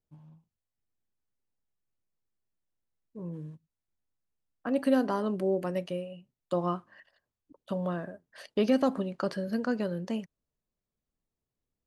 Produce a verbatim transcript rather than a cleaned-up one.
어. 음. 아니 그냥 나는 뭐 만약에 너가 정말 얘기하다 보니까 드는 생각이었는데